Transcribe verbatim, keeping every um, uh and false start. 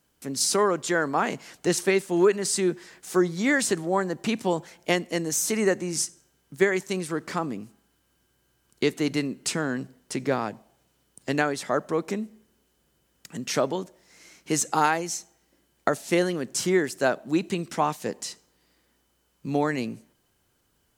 and sorrow, Jeremiah, this faithful witness who for years had warned the people and, and the city that these very things were coming if they didn't turn to God. And now he's heartbroken and troubled. His eyes are failing with tears, that weeping prophet mourning